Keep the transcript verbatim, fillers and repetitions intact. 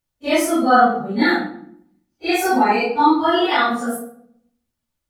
त्यसो गरौँ होइन? त्यसो भए तँ कहिले आउँछस्?